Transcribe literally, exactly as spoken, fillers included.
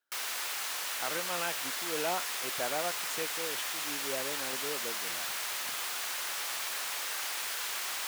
harremanak dituela eta erabakitzeko eskubidearen alde daudela.